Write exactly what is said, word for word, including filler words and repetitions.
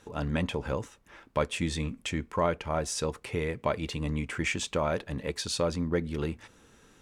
and mental health by choosing to prioritize self-care by eating a nutritious diet and exercising regularly.